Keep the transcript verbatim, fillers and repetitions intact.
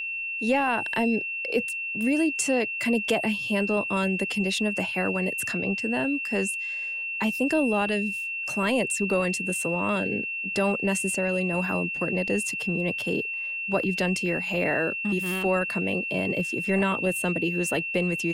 Yeah, I'm. It's really to kind of get a handle on the condition of the hair when it's coming to them, because I think a lot of clients who go into the salon don't necessarily know how important it is to communicate what you've done to your hair mm-hmm. before coming in. If if you're not with somebody who's like been with you